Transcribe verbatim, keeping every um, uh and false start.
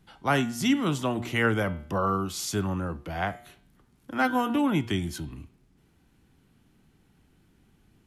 Like, zebras don't care that birds sit on their back. They're not going to do anything to me.